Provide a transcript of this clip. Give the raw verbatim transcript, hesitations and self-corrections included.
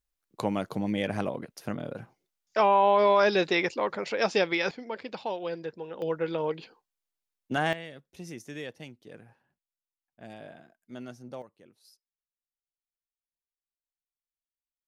kommer att komma med i det här laget framöver. Ja, eller ett eget lag kanske. Alltså jag vet, man kan inte ha oändligt många orderlag. Nej, precis, det är det jag tänker. Eh, men nästan Dark Elves.